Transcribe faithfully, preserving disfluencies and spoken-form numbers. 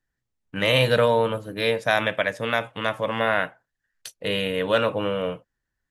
negro, no sé qué, o sea, me parece una, una forma, eh, bueno, como